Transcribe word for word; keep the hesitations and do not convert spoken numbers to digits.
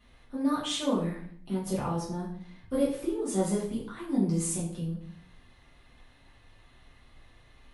"I'm not sure," answered Ozma, "but it feels as if the island is sinking."